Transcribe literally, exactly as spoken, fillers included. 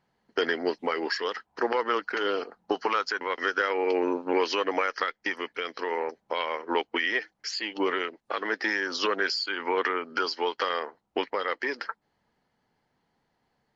veni mult mai ușor. Probabil că populația va vedea o, o zonă mai atractivă pentru a locui. Sigur, anumite zone se vor dezvolta mult mai rapid.